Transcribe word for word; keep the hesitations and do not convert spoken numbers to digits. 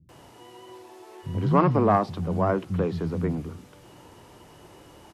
It is one of the last of the wild places of England.